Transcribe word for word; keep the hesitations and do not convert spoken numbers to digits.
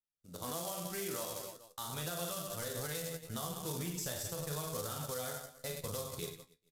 ধনমন্ত্ৰী ৰথ আহমেদাবাদত ঘৰে ঘৰে নন কোভিড স্বাস্থ্য সেৱা প্ৰদান কৰাৰ এক পদক্ষেপ